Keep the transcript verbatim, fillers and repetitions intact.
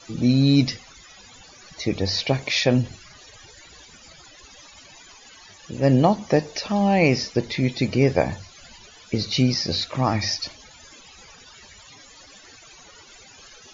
lead to destruction. The knot that ties the two together is Jesus Christ.